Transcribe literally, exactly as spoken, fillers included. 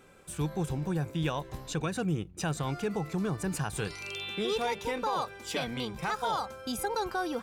初步同步驗飛哦，小關說明請上健保局網站查詢。你推健保全面較好，以上廣告有